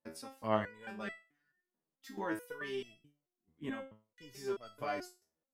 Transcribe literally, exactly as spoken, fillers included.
so far, and you had like two or three, you know, pieces of advice